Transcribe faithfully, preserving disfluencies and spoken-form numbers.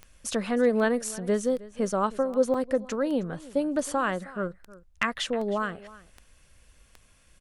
Mister Henry Lennox's visit, his offer, was like a dream, a thing beside her actual life.